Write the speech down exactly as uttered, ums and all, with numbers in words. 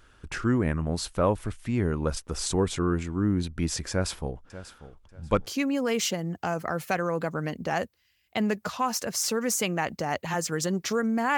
The true animals fell for fear lest the sorcerer's ruse be successful. But accumulation of our federal government debt and the cost of servicing that debt has risen dramatically.